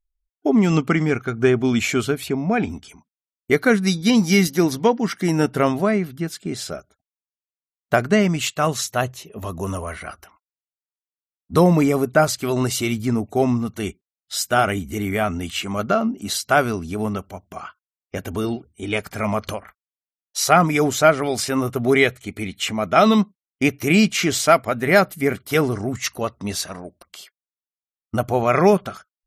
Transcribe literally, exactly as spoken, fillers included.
Помню, например, когда я был еще совсем маленьким, я каждый день ездил с бабушкой на трамвае в детский сад. Тогда я мечтал стать вагоновожатым. Дома я вытаскивал на середину комнаты старый деревянный чемодан и ставил его на попа. Это был электромотор. Сам я усаживался на табуретке перед чемоданом и три часа подряд вертел ручку от мясорубки. На поворотах